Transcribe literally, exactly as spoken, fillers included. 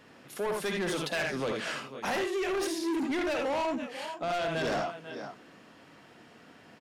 four figures of text. Like, I didn't even hear that long. Uh, and then, yeah, uh, and then, yeah.